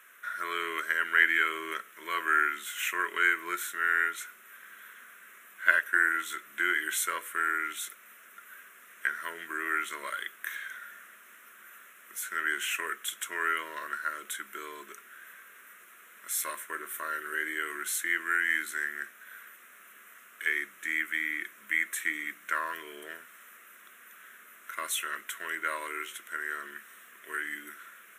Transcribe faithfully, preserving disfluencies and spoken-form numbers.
Hello, ham radio lovers, shortwave listeners, hackers, do-it-yourselfers, and homebrewers alike. It's going to be a short tutorial on how to build a software-defined radio receiver using a D V B T dongle. Costs around twenty dollars depending on where you